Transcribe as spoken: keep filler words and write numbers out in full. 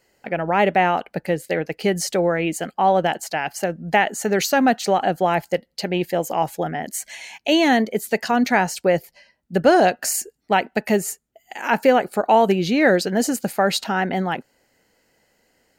I'm going to write about because they're the kids' stories and all of that stuff. So that, so there's so much of life that to me feels off limits. And it's the contrast with the books, like, because I feel like for all these years, and this is the first time in like